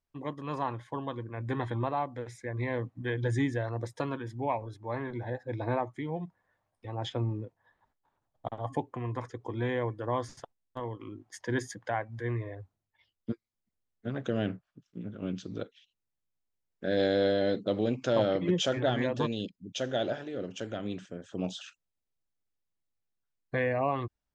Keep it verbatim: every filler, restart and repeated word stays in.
بغض النظر عن الفورمه اللي بنقدمها في الملعب، بس يعني هي ب- لذيذه. انا بستنى الاسبوع او الاسبوعين اللي, هي... اللي هنلعب فيهم، يعني عشان افك من ضغط الكليه والدراسه والستريس بتاع الدنيا يعني. انا كمان انا كمان صدق. آه طب وانت طب ايه بتشجع مين الرياضات؟ تاني؟ بتشجع الاهلي ولا بتشجع مين في في مصر؟ اه